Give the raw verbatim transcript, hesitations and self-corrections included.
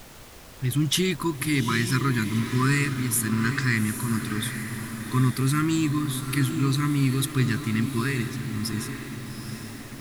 Es un chico que va desarrollando un poder y está en una academia con otros, con otros amigos, que los amigos pues ya tienen poderes. Entonces